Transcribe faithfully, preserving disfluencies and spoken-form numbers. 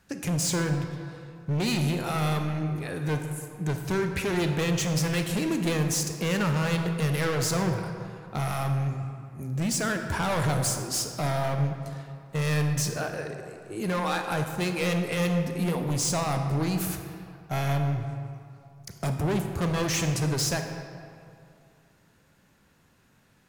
that concerned me, um, the, the third period benchings, and I came against Anaheim and Arizona. Um, these aren't powerhouses. Um, and, uh, you know, I, I think, and, and, you know, we saw a brief, um, a brief promotion to the second